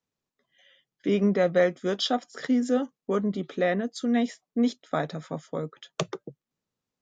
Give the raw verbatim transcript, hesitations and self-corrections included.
Wegen der Weltwirtschaftskrise wurden die Pläne zunächst nicht weiterverfolgt.